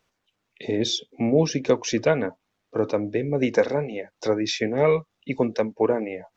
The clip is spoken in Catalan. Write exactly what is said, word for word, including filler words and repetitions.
És música occitana, però també mediterrània, tradicional i contemporània.